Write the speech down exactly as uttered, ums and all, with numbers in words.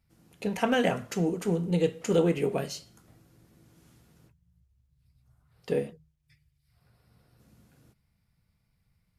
跟他们俩住住那个住的位置有关系。对，